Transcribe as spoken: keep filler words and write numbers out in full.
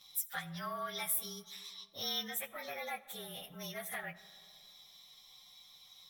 español, así. Eh, no sé cuál era la que me ibas a ver.